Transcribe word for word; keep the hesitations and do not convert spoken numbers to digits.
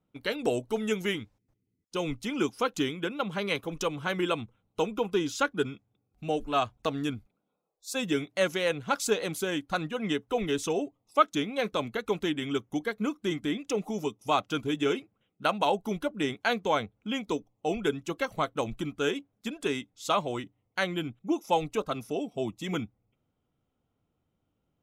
cán bộ công nhân viên. Trong chiến lược phát triển đến năm hai nghìn không trăm hai mươi lăm, tổng công ty xác định: một là tầm nhìn, xây dựng e vê en hát xê em xê thành doanh nghiệp công nghệ số, phát triển ngang tầm các công ty điện lực của các nước tiên tiến trong khu vực và trên thế giới, đảm bảo cung cấp điện an toàn, liên tục, ổn định cho các hoạt động kinh tế, chính trị, xã hội, an ninh, quốc phòng cho thành phố Hồ Chí Minh.